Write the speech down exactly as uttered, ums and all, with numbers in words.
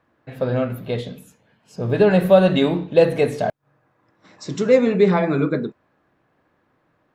for the notifications. So without any further ado, let's get started. So today we'll be having a look at the